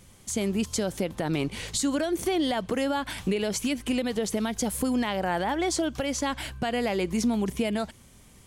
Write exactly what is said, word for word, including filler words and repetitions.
en dicho certamen. Su bronce en la prueba de los diez kilómetros de marcha fue una agradable sorpresa para el atletismo murciano,